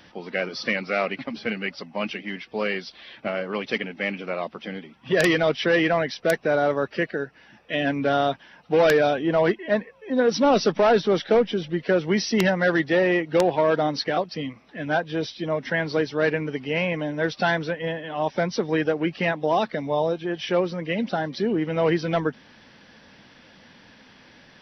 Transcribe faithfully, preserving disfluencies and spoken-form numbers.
is a guy that stands out. He comes in and makes a bunch of huge plays, uh, really taking advantage of that opportunity. Yeah, you know, Trey, you don't expect that out of our kicker. And, uh, boy, uh, you know, and you know, it's not a surprise to us coaches because we see him every day go hard on scout team. And that just, you know, translates right into the game. And there's times in, in, offensively that we can't block him. Well, it, it shows in the game time, too, even though he's a number